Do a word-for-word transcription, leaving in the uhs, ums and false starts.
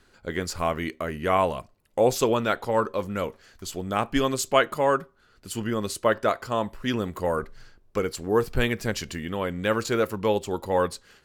against Javi Ayala. Also on that card of note, this will not be on the Spike card. This will be on the Spike dot com prelim card, but it's worth paying attention to. You know I never say that for Bellator cards.